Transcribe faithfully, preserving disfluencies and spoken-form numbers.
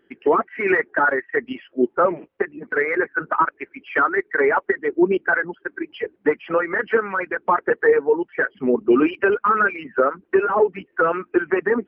situațiile care se discută, multe dintre ele sunt artificiale, create de unii care nu se pricep. Deci noi mergem mai departe pe evoluția smurdului, îl analizăm, îl audităm, îl vedem